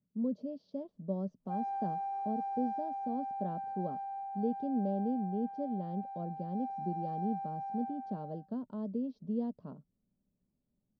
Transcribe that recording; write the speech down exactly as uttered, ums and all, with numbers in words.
मुझे chef boss pasta और pizza sauce प्राप्त हुआ, लेकिन मैंने नेचरलैंड ऑर्गेनिक्स बिरयानी बासमती चावल का आदेश दिया था।